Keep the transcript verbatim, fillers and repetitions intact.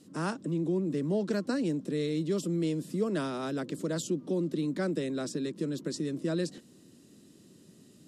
a ningún demócrata, y entre ellos menciona a la que fuera su contrincante en las elecciones presidenciales.